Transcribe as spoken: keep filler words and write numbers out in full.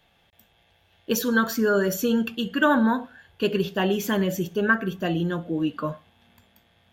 Es un óxido de zinc y cromo que cristaliza en el sistema cristalino cúbico.